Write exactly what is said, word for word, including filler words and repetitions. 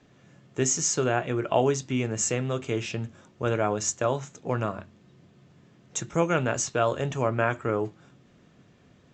This is so that it would always be in the same location whether I was stealthed or not. To program that spell into our macro,